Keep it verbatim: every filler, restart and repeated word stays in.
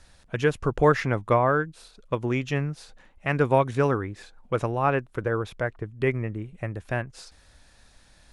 A just proportion of guards, of legions, and of auxiliaries was allotted for their respective dignity and defense.